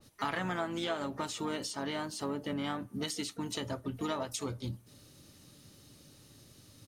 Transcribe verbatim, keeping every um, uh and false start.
Harreman handia daukazue sarean zaudetenean beste hizkuntza eta kultura batzuekin.